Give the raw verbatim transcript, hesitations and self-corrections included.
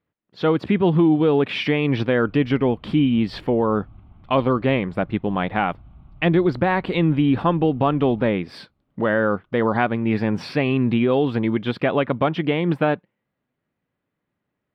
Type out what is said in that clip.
So it's people who will exchange their digital keys for other games that people might have. And it was back in the Humble Bundle days where they were having these insane deals and you would just get like a bunch of games that